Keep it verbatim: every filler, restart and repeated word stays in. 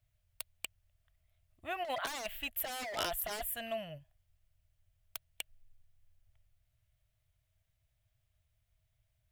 Wimu ayɛ fitaa wɔ asase no mu.